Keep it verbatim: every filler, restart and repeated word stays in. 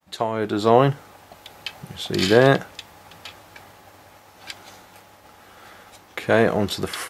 tyre design. You see there. Okay, onto the